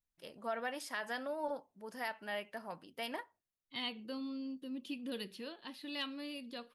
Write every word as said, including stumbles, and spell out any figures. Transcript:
ঘর বাড়ি সাজানো বোধহয় আপনার একটা হবি, তাই না? একদম, তুমি ঠিক ধরেছো। আসলে আমি যখন